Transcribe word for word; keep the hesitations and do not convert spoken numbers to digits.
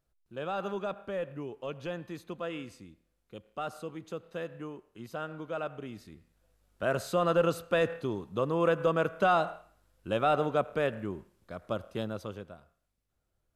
Levatevi cappello, o gente stu paesi, che passo picciottello i sangu calabrisi. Persona del rispetto, d'onore e d'omertà, levatevi cappello, che appartiene alla società.